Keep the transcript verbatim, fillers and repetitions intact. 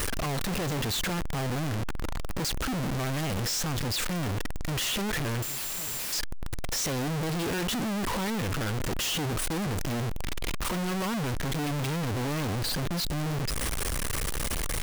altogether distraught by alarm, Miss Prudent Monet sought his friend, and showed her, saying that he urgently required of her that she would flee with him, for no longer could he endure the woes of his youth.